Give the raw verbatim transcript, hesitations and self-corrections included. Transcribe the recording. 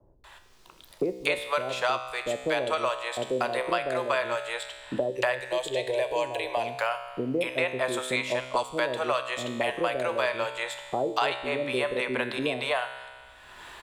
ਇਸ ਵਰਕਸ਼ਾਪ ਵਿੱਚ ਪੈਥੋਲੋਜਿਸਟ ਅਤੇ ਮਾਈਕਰੋਬਾਇਓਲੋਜਿਸਟ, ਡਾਇਗਨੋਸਟਿਕ ਲੈਬੋਰੇਟਰੀ ਮਾਲਕਾਂ, Indian association of pathologist and ਮਾਈਕਰੋਬਾਇਓਲੋਜਿਸਟ I A P M ਦੇ ਪ੍ਰਤੀਨਿਧੀਆਂ